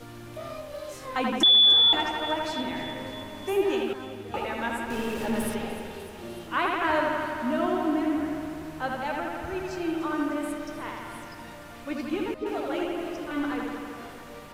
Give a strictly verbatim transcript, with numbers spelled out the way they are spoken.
I dug that collection there, thinking there must be a mistake. I have no memory of ever preaching on this text, which given the length of time I